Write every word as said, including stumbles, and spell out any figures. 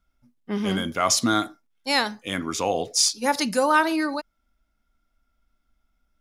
mm-hmm. and investment yeah. and results. You have to go out of your way.